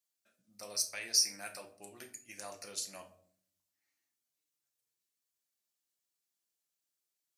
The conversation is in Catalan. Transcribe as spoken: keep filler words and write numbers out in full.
de l'espai assignat al públic i d'altres no.